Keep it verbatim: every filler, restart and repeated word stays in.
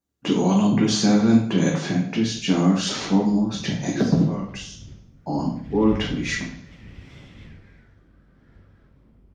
To one of the Seventh-day Adventist Church's foremost experts on World Mission.